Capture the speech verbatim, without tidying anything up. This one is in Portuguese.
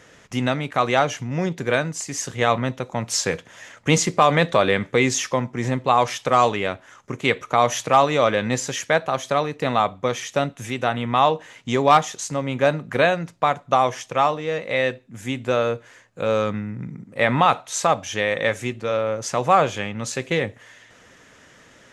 dinâmica, aliás, muito grande se isso realmente acontecer. Principalmente, olha, em países como, por exemplo, a Austrália. Porquê? Porque a Austrália, olha, nesse aspecto, a Austrália tem lá bastante vida animal e eu acho, se não me engano, grande parte da Austrália é vida, hum, é mato, sabes? É, é vida selvagem, não sei o quê.